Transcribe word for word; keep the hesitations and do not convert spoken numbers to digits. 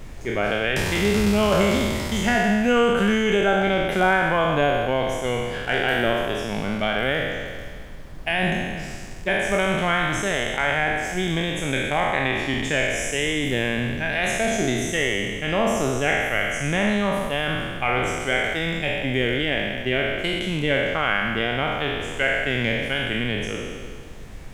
Goodbye, man. He didn't know, he, he had no clue that I'm gonna climb on that box, so I, I love this moment, by the way. And that's what I'm trying to say. I had three minutes on the clock, and if you check Stade, and especially Stade, and also ZachFrax, many of them are extracting at the very end. They are taking their time. They are not extracting at twenty minutes.